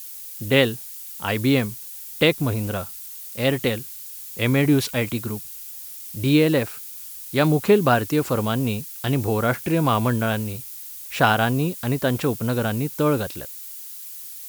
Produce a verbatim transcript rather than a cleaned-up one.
Del, IBN, tack Mahindra, Airtel, Amadeus IT group, DLF ह्या मुखेल भारतीय फर्मांनी आनी भोवराष्ट्रीय म्हामंडळांनी शारांनी आनी तांच्या उपनगरांनी तळ घातल्यात.